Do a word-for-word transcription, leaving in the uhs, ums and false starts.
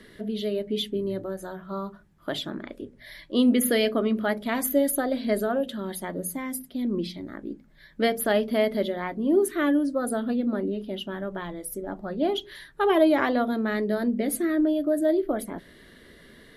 ویژه پیشبینی بازارها خوش آمدید. این بیست و یکمین پادکست سال هزار و چهارصد و سه است که میشنوید. وبسایت تجارت نیوز هر روز بازارهای مالی کشور را بررسی و پایش و برای علاقه‌مندان به سرمایه گذاری فرصت